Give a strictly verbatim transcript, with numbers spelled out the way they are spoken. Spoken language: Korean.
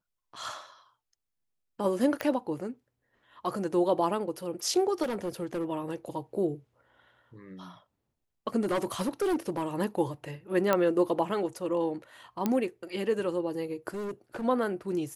나도 생각해 봤거든. 아 근데 너가 말한 것처럼 친구들한테는 절대로 말 안 할 것 같고 음. 아 근데 나도 가족들한테도 말 안 할 것 같아. 왜냐하면 너가 말한 것처럼 아무리 예를 들어서 만약에 그 그만한 돈이 있